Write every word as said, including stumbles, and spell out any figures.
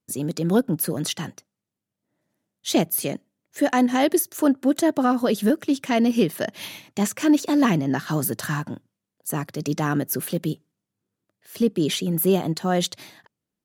sie mit dem Rücken zu uns stand. »Schätzchen, für ein halbes Pfund Butter brauche ich wirklich keine Hilfe. Das kann ich alleine nach Hause tragen«, sagte die Dame zu Flippy. Flippy schien sehr enttäuscht,